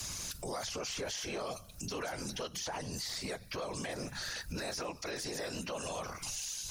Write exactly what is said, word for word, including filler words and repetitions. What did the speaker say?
l'associació durant dotze anys i actualment n'és el president d'honor.